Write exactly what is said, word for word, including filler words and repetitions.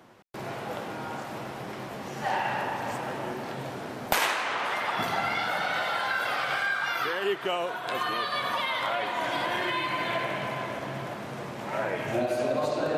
There you go. That's good. Nice. Nice.